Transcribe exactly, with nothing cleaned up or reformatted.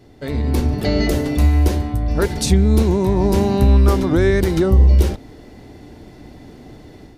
Heard the tune on the radio.